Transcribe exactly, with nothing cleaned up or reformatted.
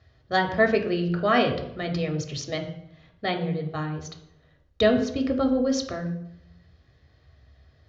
"Lie perfectly quiet, my dear Mister Smith," Lanyard advised. "Don't speak above a whisper."